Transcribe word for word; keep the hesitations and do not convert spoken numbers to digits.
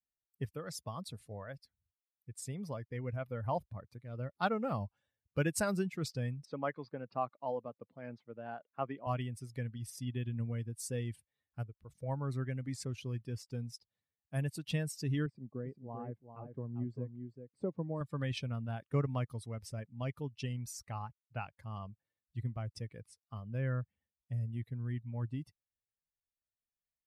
if they're a sponsor for it, it seems like they would have their health part together. I don't know, but it sounds interesting. So Michael's going to talk all about the plans for that, how the audience is going to be seated in a way that's safe, how the performers are going to be socially distanced, and it's a chance to hear some great live, great live outdoor, music. outdoor music. So for more information on that, go to Michael's website, michael james scott dot com. You can buy tickets on there, and you can read more details.